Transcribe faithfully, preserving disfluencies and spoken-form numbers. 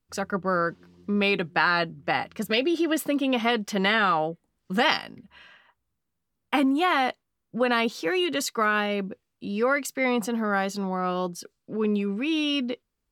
Zuckerberg made a bad bet, because maybe he was thinking ahead to now then. And yet, when I hear you describe your experience in Horizon Worlds, when you read